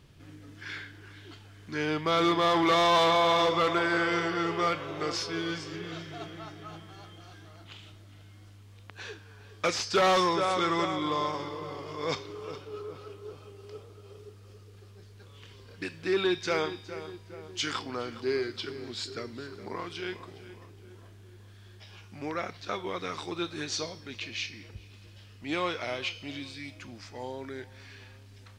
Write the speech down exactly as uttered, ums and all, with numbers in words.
نعم المولى ونعم النصير استغفر الله به دلتم چه خوننده چه مستمع مراجعه کن، مرتب باید از خودت حساب بکشی. میای عشق میریزی، طوفان